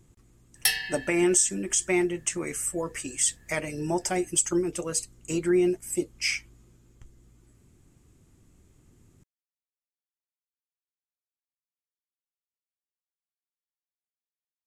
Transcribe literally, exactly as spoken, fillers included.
The band soon expanded to a four-piece, adding multi-instrumentalist Adrian Finch.